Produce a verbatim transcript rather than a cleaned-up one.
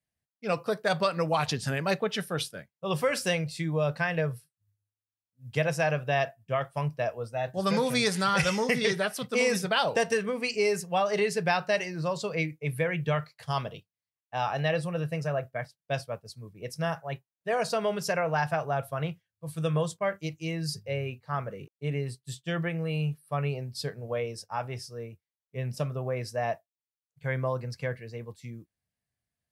you know, click that button to watch it tonight. Mike, what's your first thing? Well, the first thing to uh, kind of get us out of that dark funk that was that. Well, the movie is not the movie. That's what the movie is about. That the movie is, while it is about that, it is also a, a very dark comedy. Uh, and that is one of the things I like best, best about this movie. It's not like, there are some moments that are laugh out loud funny, but for the most part, it is a comedy. It is disturbingly funny in certain ways. Obviously, in some of the ways that Carey Mulligan's character is able to